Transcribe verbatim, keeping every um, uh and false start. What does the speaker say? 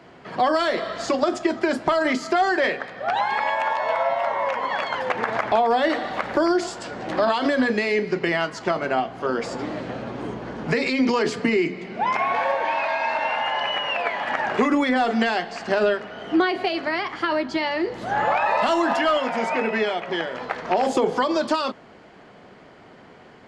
All right, so let's get this party started. All right, first, or I'm going to name the bands coming up first. The English Beat. Who do we have next, Heather? My favorite, Howard Jones. Howard Jones is going to be up here. Also from the top.